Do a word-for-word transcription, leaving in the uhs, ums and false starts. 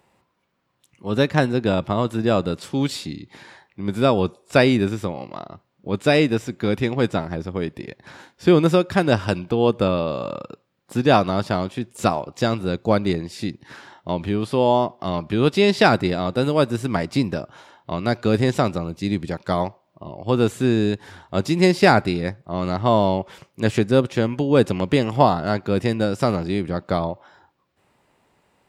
我在看这个盘后资料的初期，你们知道我在意的是什么吗？我在意的是隔天会涨还是会跌，所以我那时候看了很多的资料，然后想要去找这样子的关联性哦，比如说呃，比如说今天下跌啊，但是外资是买进的哦，那隔天上涨的几率比较高哦，或者是呃今天下跌哦，然后那选择权部位怎么变化，那隔天的上涨几率比较高。